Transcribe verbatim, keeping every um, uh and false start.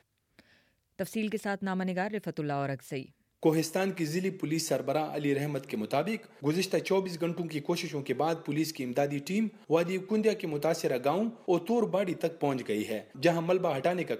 तफसील के साथ नामानिगार रिफतुल्लाह और अक्सई। कोहिस्तान की जिली पुलिस सरबराह अली रहमत के मुताबिक गुज़िश्ता चौबीस घंटों की कोशिशों के बाद पुलिस की इमदादी टीम वादी कुंदिया के मुतासिरा गाँव और तोरबाड़ी तक पहुँच गई है, जहाँ मलबा हटाने का